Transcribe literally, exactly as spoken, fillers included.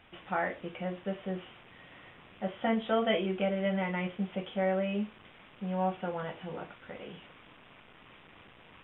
part, because this is essential that you get it in there nice and securely, and you also want it to look pretty.